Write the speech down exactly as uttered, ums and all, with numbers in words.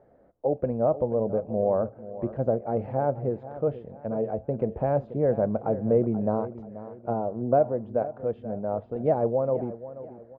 opening up a little bit more because I, I have his cushion, and I, I think in past years I'm, I've maybe not uh, leveraged that cushion enough. So yeah, I want Obi